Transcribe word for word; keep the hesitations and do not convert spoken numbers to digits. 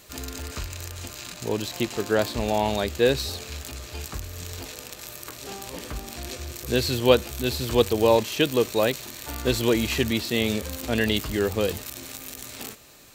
We'll just keep progressing along like this. This is what this is what the weld should look like. This is what you should be seeing underneath your hood.